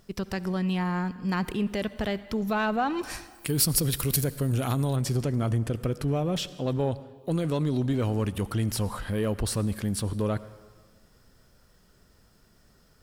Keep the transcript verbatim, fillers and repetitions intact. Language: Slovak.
to tak len ja nadinterpretovávam. Keď som chcel byť krutý, tak poviem, že áno, len si to tak nadinterpretovávaš, lebo ono je veľmi ľúbivé hovoriť o klincoch, hej, o posledných klincoch Dora.